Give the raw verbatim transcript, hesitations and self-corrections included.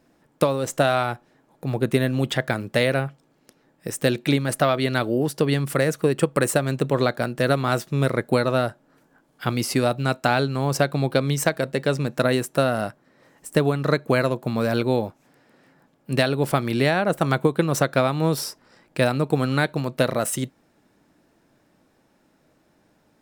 todo está como que tienen mucha cantera. Este, el clima estaba bien a gusto, bien fresco. De hecho, precisamente por la cantera más me recuerda a mi ciudad natal, ¿no? O sea, como que a mí Zacatecas me trae esta, este buen recuerdo como de algo, de algo familiar. Hasta me acuerdo que nos acabamos quedando como en una como terracita